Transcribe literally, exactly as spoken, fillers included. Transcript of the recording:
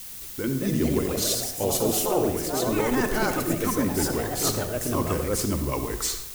Then medium wicks, also slow wicks. We're on the path of becoming big wicks. Okay, that's enough about wicks.